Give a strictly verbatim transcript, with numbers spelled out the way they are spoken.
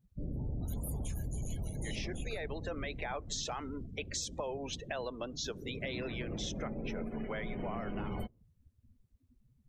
You should be able to make out some exposed elements of the alien structure from where you are now.